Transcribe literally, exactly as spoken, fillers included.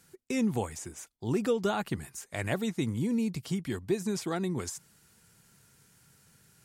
Invoices, legal documents, and everything you need to keep your business running with